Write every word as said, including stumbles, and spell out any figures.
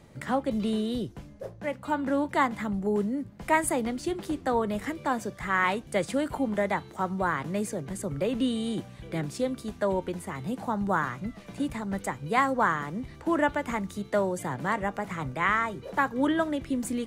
เข้ากันดีเกร็ดความรู้การทำวุ้นการใส่น้ำเชื่อมคีโตในขั้นตอนสุดท้ายจะช่วยคุมระดับความหวานในส่วนผสมได้ดีน้ำเชื่อมคีโตเป็นสารให้ความหวานที่ทำมาจากหญ้าหวานผู้รับประทานคีโตสามารถรับประทานได้ตักวุ้นลงในพิมพ์ซิลิ